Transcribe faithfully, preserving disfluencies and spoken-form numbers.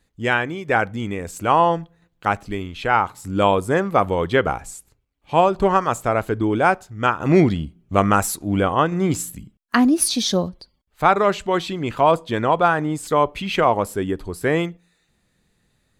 یعنی در دین اسلام قتل این شخص لازم و واجب است. حال تو هم از طرف دولت مأموری و مسئول آن نیستی. انیس چی شد؟ فراش باشی میخواست جناب انیس را پیش آقا سید حسین